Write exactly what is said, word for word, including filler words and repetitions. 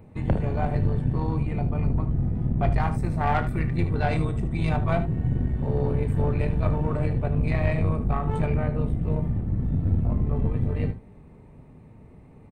जो जगह है दोस्तों ये लगभग लगभग पचास से साठ फीट की खुदाई हो चुकी है यहाँ पर, और ये फोर लेन का रोड है बन गया है और काम चल रहा है दोस्तों। हम लोगों को भी थोड़ी